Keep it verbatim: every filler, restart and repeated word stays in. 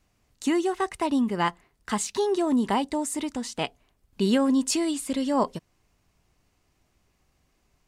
給与ファクタリングは貸金業に該当するとして、利用に注意するよう